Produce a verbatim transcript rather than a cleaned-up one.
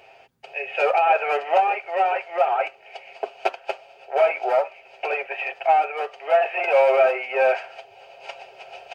So either a right, right, right, weight one, I believe this is either a Resi or a, uh,